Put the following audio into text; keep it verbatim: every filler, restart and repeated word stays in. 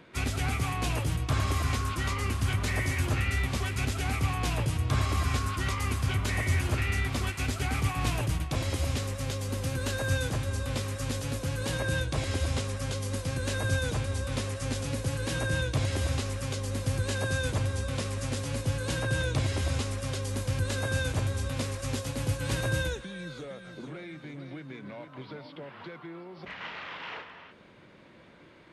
Possessed of devils.